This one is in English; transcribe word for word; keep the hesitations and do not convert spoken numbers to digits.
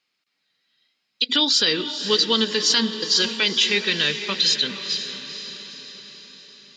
It also was one of the centres of French Huguenot Protestants.